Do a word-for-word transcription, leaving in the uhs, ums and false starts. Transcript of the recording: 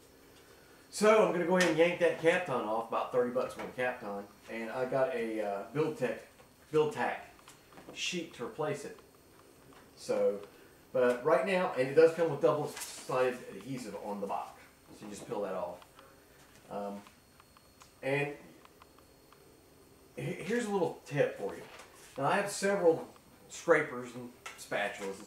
So I'm going to go ahead and yank that Kapton off, about thirty bucks for the Kapton, and I got a uh, Buildtech, Buildtac sheet to replace it. So, but right now, and it does come with double-sided adhesive on the box, so you just peel that off. Um, and here's a little tip for you. Now I have several scrapers and spatulas and